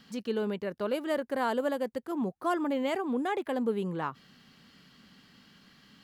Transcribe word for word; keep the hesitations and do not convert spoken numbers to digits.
அஞ்சு கிலோமீட்டர் தொலைவுல இருக்கற அலுவலகத்துக்கு முக்கால் மணி நேரம் முன்னாடி கெளம்புவீங்களா?